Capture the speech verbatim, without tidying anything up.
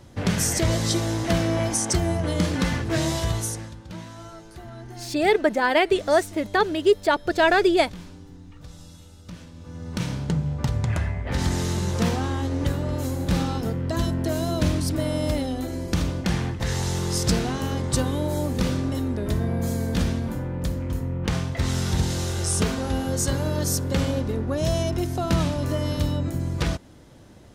Share बजारै दी अस्थिरता मिगी चप्प चाढ़ा दी ऐ।